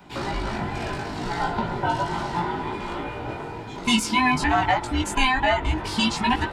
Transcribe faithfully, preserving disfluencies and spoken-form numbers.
These hearings are not a tweets, they are about impeachment of the